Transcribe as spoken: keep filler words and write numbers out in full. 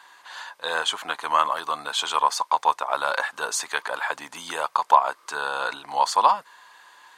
شفنا كمان أيضا شجرة سقطت على إحدى السكك الحديدية قطعت المواصلات.